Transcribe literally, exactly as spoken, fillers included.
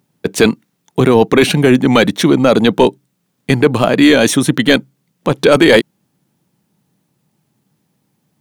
അച്ഛൻ ഒരു ഓപ്പറേഷൻ കഴിഞ്ഞ് മരിച്ചുവെന്നറിഞ്ഞപ്പോൾ എൻ്റെ ഭാര്യയെ ആശ്വസിപ്പിക്കാൻ പറ്റാതെയായി.